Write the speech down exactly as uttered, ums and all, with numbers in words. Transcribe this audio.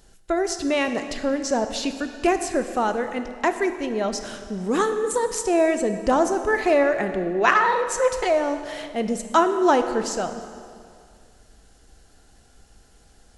First man that turns up, she forgets her father and everything else, runs upstairs and does up her hair and wags her tail and is unlike herself.